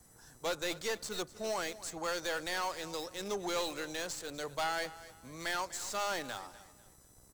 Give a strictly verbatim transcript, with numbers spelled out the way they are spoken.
But they get to the point to where they're now in the, in the wilderness, and they're by Mount Sinai.